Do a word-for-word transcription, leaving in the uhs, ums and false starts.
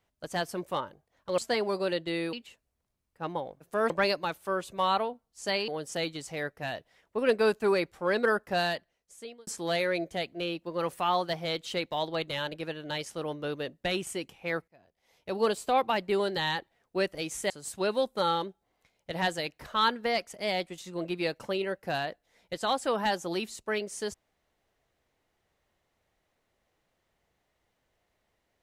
Let's have some fun. The first thing we're going to do, come on. First, I'll bring up my first model, Sage, on Sage's haircut. We're going to go through a perimeter cut, seamless layering technique. We're going to follow the head shape all the way down to give it a nice little movement, basic haircut. And we're going to start by doing that with a, set, a swivel thumb. It has a convex edge, which is going to give you a cleaner cut. It also has a leaf spring system.